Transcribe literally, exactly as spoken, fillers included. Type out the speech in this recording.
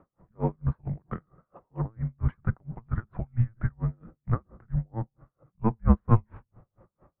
நான் சொல்ல மாட்டேன். ஆனா இந்த விஷயத்த கம்பல்சரி சொல்லியே தருவாங்க. என்ன தெரியுமா? Love your self.